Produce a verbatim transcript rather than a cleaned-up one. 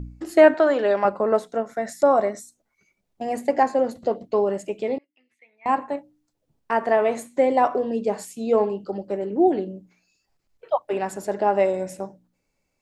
cierto dilema con los profesores, en este caso los doctores, que quieren enseñarte a través de la humillación y como que del bullying. ¿Qué opinas acerca de eso?